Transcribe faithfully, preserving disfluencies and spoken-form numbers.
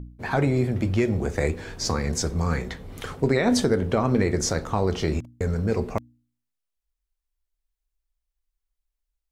How do you even begin with a science of mind? Well, the answer that had dominated psychology in the middle part